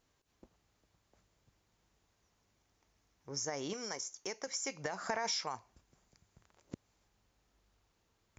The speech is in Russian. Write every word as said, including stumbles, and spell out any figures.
Взаимность – это всегда хорошо.